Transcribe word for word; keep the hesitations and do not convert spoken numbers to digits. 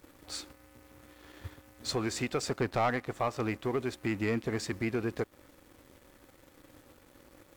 Solicito à secretária que faça a leitura do expediente recebido de